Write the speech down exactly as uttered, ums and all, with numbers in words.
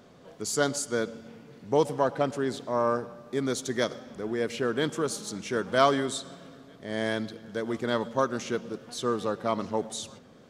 the sense that both of our countries are in this together, that we have shared interests and shared values, and that we can have a partnership that serves our common hopes.